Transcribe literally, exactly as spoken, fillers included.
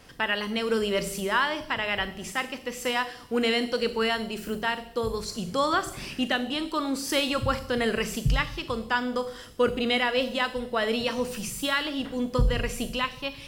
para las neurodiversidades, para garantizar que este sea un evento que puedan disfrutar todos y todas, y también con un sello puesto en el reciclaje, contando por primera vez ya con cuadrillas oficiales y puntos de reciclaje